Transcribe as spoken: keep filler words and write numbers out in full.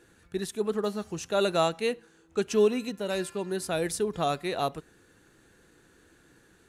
फिर इसके ऊपर थोड़ा सा खुशका लगा के कचौरी की तरह इसको हमने साइड से उठा के आप